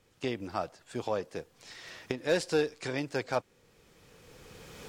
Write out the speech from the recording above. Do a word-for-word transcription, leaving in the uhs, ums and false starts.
gegeben hat für heute. In erster Korinther Kapitel